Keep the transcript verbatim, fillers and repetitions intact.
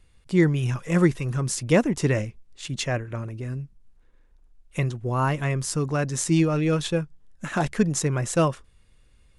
"Dear me, how everything comes together today," she chattered on again. "And why I am so glad to see you, Alyosha, I couldn't say myself.